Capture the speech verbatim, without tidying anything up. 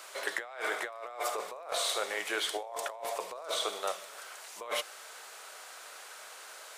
The guy that got off the bus, and he just walked off the bus, and the bus